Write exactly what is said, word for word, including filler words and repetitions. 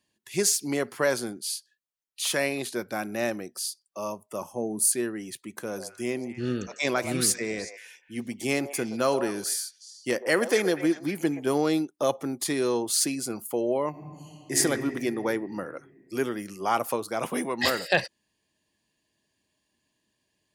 his mere presence changed the dynamics of the whole series, because then, mm. again, like mm. you said, you begin to notice, yeah, everything that we, we've been doing up until season four, it seemed like we were getting away with murder. Literally, a lot of folks got away with murder.